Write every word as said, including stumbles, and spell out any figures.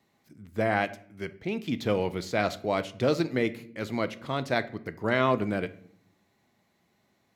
that the pinky toe of a Sasquatch doesn't make as much contact with the ground and that it